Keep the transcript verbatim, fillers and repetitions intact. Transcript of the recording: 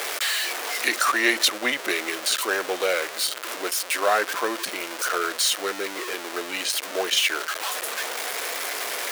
It creates weeping in scrambled eggs, with dry protein curds swimming in released moisture.